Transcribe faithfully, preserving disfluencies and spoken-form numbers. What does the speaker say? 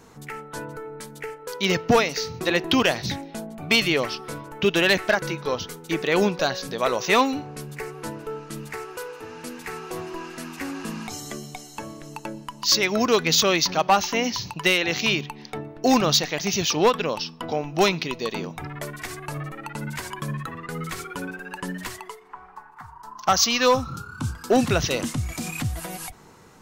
Y después de lecturas, vídeos, tutoriales prácticos y preguntas de evaluación, seguro que sois capaces de elegir unos ejercicios u otros con buen criterio. Ha sido un placer.